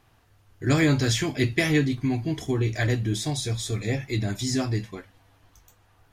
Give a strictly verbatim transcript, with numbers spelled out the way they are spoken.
L'orientation est périodiquement contrôlée à l'aide de senseurs solaires et d'un viseur d'étoiles.